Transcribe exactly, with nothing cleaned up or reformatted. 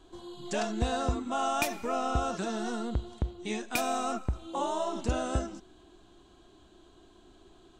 Don't know, my brother, you are all done.